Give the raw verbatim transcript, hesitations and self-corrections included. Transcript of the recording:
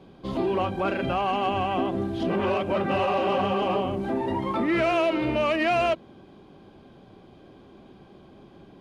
Solo a guardare, solo a guardare,